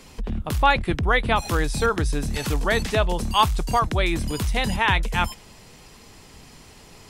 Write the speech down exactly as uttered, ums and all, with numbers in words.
A fight could break out for his services if the Red Devils opt to part ways with Ten Hag after